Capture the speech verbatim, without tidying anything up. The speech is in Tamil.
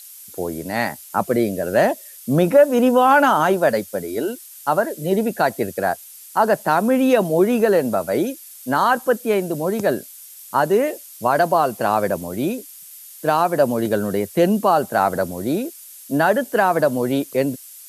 போயின அப்படிங்கிறத மிக விரிவான ஆய்வடைப்படையில் அவர் நிறுவி காட்டியிருக்கிறார். ஆக தமிழிய மொழிகள் என்பவை நாற்பத்தி ஐந்து மொழிகள். அது வடபால் திராவிட மொழி, திராவிட மொழிகளுடைய தென்பால் திராவிட மொழி, நடு திராவிட மொழி என்று